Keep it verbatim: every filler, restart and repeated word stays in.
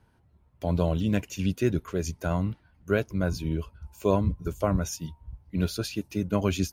Pendant l'inactivité de Crazy Town, Bret Mazur forme The Pharmacy, une société d'enregistrement